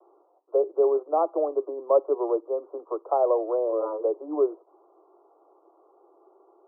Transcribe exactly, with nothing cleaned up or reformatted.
they, there was not going to be much of a redemption for Kylo Ren, right. that he was